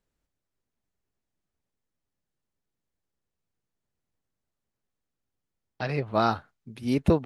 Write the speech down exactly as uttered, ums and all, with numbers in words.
अरे वाह, ये तो